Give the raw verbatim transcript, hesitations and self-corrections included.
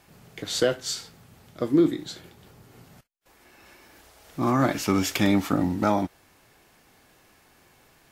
cassettes of movies. Alright, so this came from Bellum.